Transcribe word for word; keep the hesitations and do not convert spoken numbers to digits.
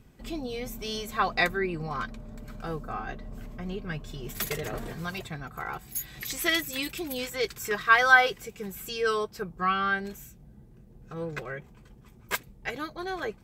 You can use these however you want. Oh God, I need my keys to get it open. Let me turn the car off. She says you can use it to highlight, to conceal, to bronze. Oh Lord. I don't want to like